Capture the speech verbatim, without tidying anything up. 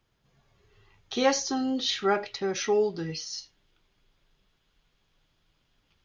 Kirsten shrugged her shoulders.